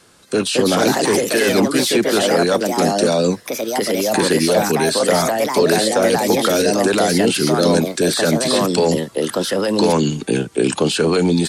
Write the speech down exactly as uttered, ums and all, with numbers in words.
personal que, que en un principio se había planteado que sería por esta, por esta época del año, seguramente se anticipó con el Consejo de Ministros